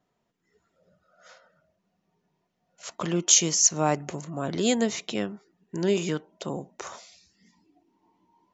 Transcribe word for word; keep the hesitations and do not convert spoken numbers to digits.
включи свадьбу в малиновке на ютуб